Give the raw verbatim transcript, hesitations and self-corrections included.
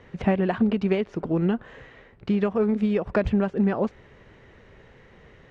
Die Teile lachen, geht die Welt zugrunde, die doch irgendwie auch ganz schön was in mir aus...